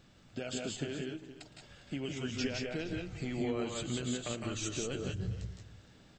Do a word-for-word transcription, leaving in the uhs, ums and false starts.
destitute. He was rejected. He was misunderstood.